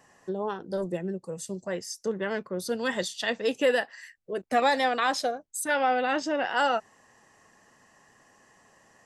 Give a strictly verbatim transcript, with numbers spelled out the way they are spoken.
اللي هو دول بيعملوا كروسون كويس، دول بيعملوا كروسون وحش، مش عارف ايه كده، والتمانية من عشرة، سبعة من عشرة. اه